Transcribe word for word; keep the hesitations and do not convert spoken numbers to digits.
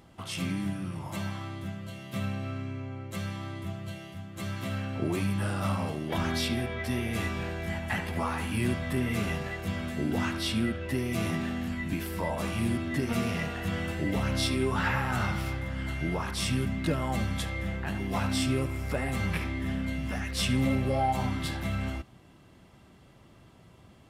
you. We know what you did and why you did, what you did before you did, what you have, what you don't, and what you think that you want.